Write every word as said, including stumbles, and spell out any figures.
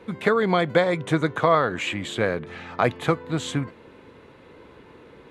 "Carry my bag to the car," she said. I took the suit